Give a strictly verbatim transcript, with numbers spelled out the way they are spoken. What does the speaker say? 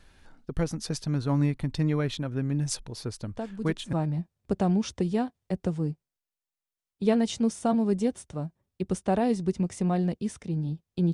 The present system is only a continuation of the municipal system, так будет which... с вами, потому что я – это вы. Я начну с самого детства и постараюсь быть максимально искренней и